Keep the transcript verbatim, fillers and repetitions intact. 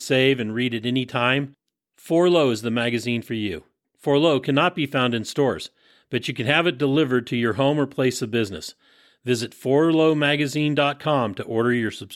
save, and read at any time, Forlo is the magazine for you. Forlo cannot be found in stores, but you can have it delivered to your home or place of business. Visit forlo magazine dot com to order your subscription.